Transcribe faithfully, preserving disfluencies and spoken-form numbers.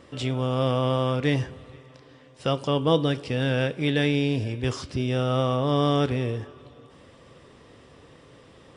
جواره فقبضك إليه باختياره